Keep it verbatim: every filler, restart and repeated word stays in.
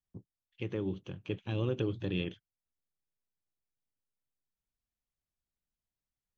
¿Qué te gusta? ¿Qué, a dónde te gustaría ir?